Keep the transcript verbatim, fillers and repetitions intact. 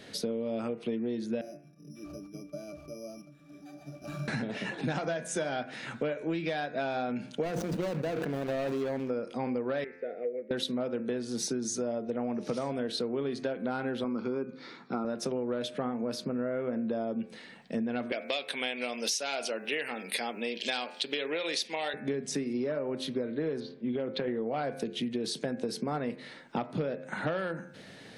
So uh, hopefully he reads that. No, that's uh, what we got. Um, well, since we had Duck Commander already on the on the race, uh, there's some other businesses uh, that I want to put on there. So Willie's Duck Diners on the hood. Uh, that's a little restaurant in West Monroe, and um, and then I've got Buck Commander on the sides, our deer hunting company. Now, to be a really smart, good C E O, what you got to do is you go tell your wife that you just spent this money. I put her